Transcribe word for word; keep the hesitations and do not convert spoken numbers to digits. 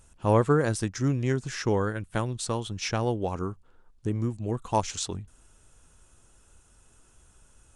However, as they drew near the shore and found themselves in shallow water, they moved more cautiously.